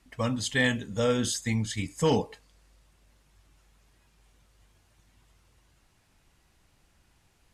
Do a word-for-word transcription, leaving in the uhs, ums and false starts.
to understand those things he thought.